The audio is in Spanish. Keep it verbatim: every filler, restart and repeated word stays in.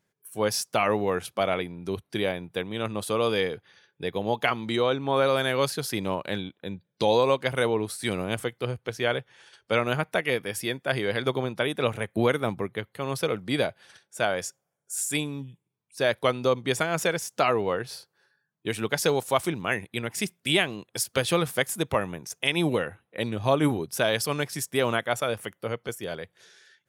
fue Star Wars para la industria en términos no solo de, de cómo cambió el modelo de negocio, sino en, en todo lo que revolucionó en efectos especiales. Pero no es hasta que te sientas y ves el documental y te lo recuerdan, porque es que uno se lo olvida, ¿sabes? Sin, o sea, cuando empiezan a hacer Star Wars, George Lucas se fue a filmar y no existían special effects departments anywhere en Hollywood. O sea, eso no existía, una casa de efectos especiales.